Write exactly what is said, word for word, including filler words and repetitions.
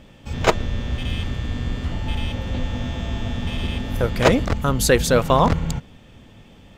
Okay, I'm safe so far.